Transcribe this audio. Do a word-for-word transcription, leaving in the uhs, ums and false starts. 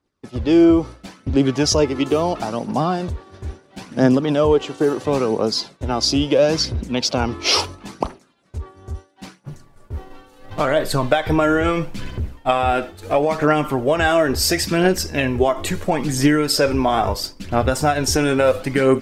If you do, leave a dislike. If you don't, I don't mind. And let me know what your favorite photo was. And I'll see you guys next time. Alright, so I'm back in my room. Uh, I walked around for one hour and six minutes and walked two point zero seven miles. Now, if that's not incentive enough to go